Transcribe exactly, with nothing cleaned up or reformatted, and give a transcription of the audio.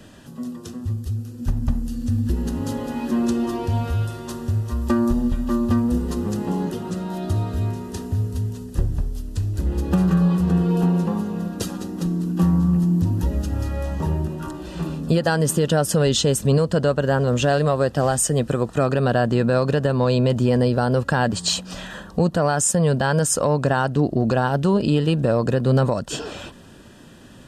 jedanaest je časova i šest minuta. Dobar dan vam želim. Ovo je talasanje prvog programa Radio Beograda. Moje ime je Dijana Ivanov-Kadić. U talasanju danas o gradu u gradu ili Beogradu na vodi.